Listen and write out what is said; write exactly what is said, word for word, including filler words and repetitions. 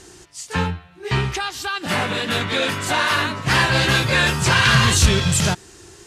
Stop me, 'cause I'm having a good time, having a good time. Shooting star.